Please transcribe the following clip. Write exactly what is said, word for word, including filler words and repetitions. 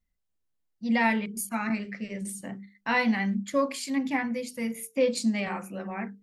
İlerli bir sahil kıyısı. Aynen. Çoğu kişinin kendi işte site içinde yazlığı var.